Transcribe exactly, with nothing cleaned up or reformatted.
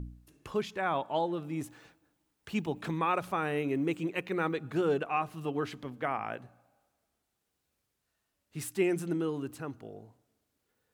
pushed out all of these people commodifying and making economic good off of the worship of God. He stands in the middle of the temple